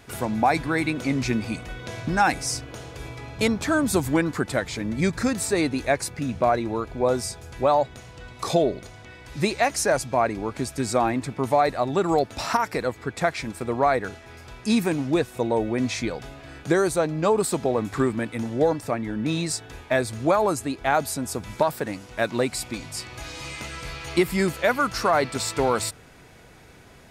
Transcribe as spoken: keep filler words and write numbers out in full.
from migrating engine heat. Nice. In terms of wind protection, you could say the X P bodywork was, well, cold. The X S bodywork is designed to provide a literal pocket of protection for the rider, even with the low windshield. There is a noticeable improvement in warmth on your knees, as well as the absence of buffeting at lake speeds. If you've ever tried to store a